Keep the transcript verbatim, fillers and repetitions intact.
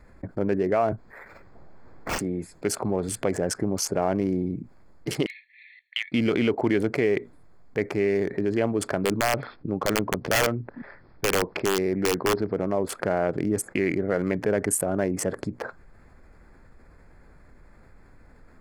donde llegaban. Y pues como esos paisajes que mostraban y, y, lo, y lo curioso que de que ellos iban buscando el mar, nunca lo encontraron, pero que luego se fueron a buscar y, es- y realmente era que estaban ahí cerquita.